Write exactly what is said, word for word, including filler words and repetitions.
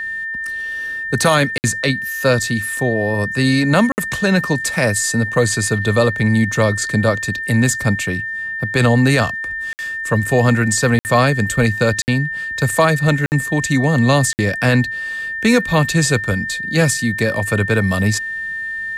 The time is eight thirty-four. The number of clinical tests in the process of developing new drugs conducted in this country have been on the up, from four hundred seventy-five in twenty thirteen to five hundred forty-one last year. And being a participant, yes, you get offered a bit of money.